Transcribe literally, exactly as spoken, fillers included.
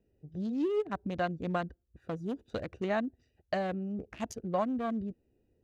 Wie, hat mir dann jemand versucht zu erklären, ähm, hat London die